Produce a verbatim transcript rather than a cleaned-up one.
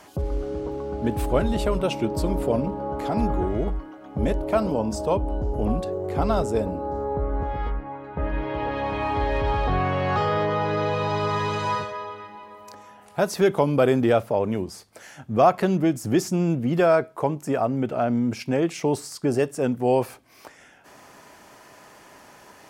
Mit freundlicher Unterstützung von Kango, Medcan OneStop und Canazen. Herzlich willkommen bei den D H V News. Wacken will's wissen, wieder kommt sie an mit einem Schnellschussgesetzentwurf.